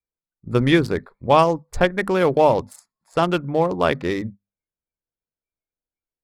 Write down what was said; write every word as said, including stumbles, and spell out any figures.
The music, while technically a waltz, sounded more like a